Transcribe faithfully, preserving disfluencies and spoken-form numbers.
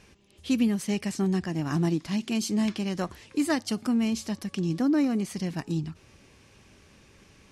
日々の生活の中ではあまり体験しないけれど、いざ直面した時にどのようにすればいいのか。